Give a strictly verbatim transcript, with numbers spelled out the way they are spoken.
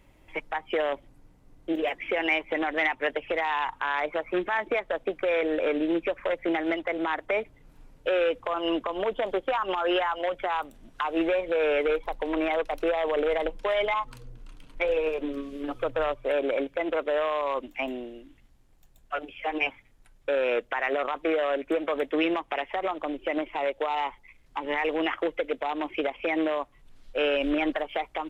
espacios y acciones en orden a proteger a, a esas infancias, así que el, el inicio fue finalmente el martes, eh, con, con mucho entusiasmo, había mucha avidez de, de esa comunidad educativa de volver a la escuela. Eh, nosotros, el, el centro quedó en condiciones, eh, para lo rápido el tiempo que tuvimos para hacerlo, en condiciones adecuadas, hacer algún ajuste que podamos ir haciendo eh, mientras ya están